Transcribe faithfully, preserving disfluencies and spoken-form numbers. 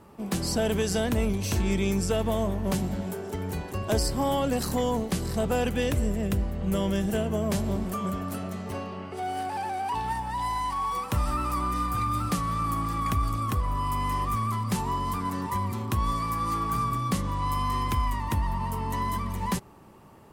سر بزن ای شیرین زبان، از حال خود خبر بده نامهربان.